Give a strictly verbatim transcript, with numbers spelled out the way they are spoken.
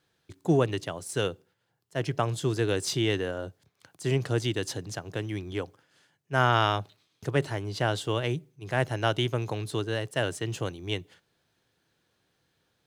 顾问的角色，再去帮助这个企业的资讯科技的成长跟运用。那可不可以谈一下说，哎，你刚才谈到第一份工作在在 Accenture 里面，